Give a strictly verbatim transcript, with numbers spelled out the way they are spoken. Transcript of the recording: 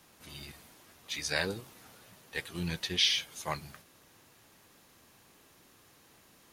wie Giselle, Der grüne Tisch von